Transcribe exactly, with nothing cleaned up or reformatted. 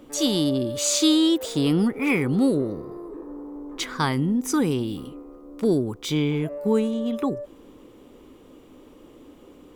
寄西亭日暮，沉醉不知归路。